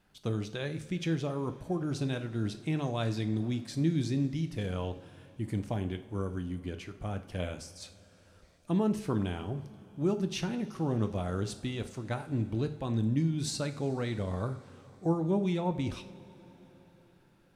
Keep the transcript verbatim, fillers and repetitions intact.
Thursday features our reporters and editors analyzing the week's news in detail. You can find it wherever you get your podcasts. A month from now, will the China coronavirus be a forgotten blip on the news cycle radar, or will we all be